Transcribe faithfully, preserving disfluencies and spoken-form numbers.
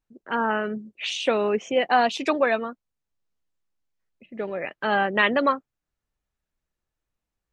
嗯，首先，呃，是中国人吗？是中国人。呃，男的吗？